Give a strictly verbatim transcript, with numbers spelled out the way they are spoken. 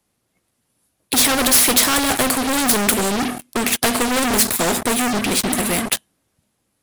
Ich habe das fetale Alkoholsyndrom und Alkoholmissbrauch bei Jugendlichen erwähnt.